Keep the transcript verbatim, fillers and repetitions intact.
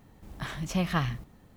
ใช่ค่ะ